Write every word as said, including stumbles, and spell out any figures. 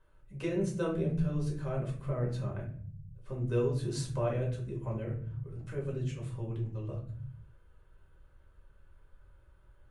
Against them imposed a kind of quarantine upon those who aspired to the honor or the privilege of holding the lot.